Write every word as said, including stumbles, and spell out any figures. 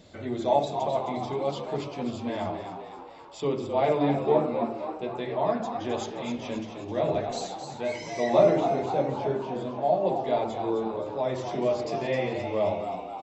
He was also talking to us Christians now. So it's vitally important that they aren't just ancient relics, that the letters to the seven churches and all of God's Word applies to us today as well.